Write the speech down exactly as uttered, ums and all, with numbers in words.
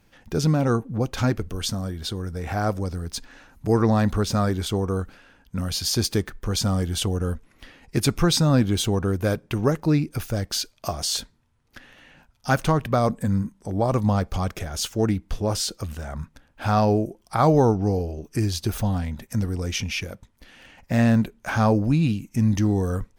It doesn't matter what type of personality disorder they have, whether it's borderline personality disorder, narcissistic personality disorder. It's a personality disorder that directly affects us. I've talked about in a lot of my podcasts, forty plus of them, how our role is defined in the relationship and how we endure